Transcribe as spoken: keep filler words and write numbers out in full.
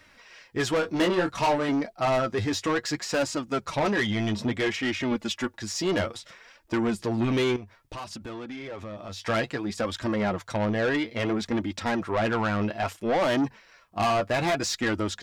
is what many are calling uh, the historic success of the culinary union's negotiation with the strip casinos. There was the looming possibility of a, a strike, at least that was coming out of culinary, and it was going to be timed right around F one. Uh, that had to scare those